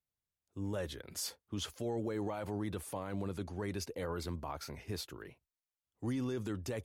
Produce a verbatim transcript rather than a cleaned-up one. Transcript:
Legends, whose four-way rivalry defined one of the greatest eras in boxing history. Relive their decades